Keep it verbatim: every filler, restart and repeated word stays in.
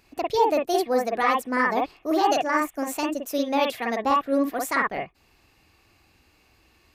It appeared that this was the bride's mother, who had at last consented to emerge from a back room for supper.